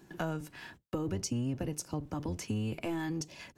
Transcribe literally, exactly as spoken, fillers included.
of boba tea, but it's called bubble tea. And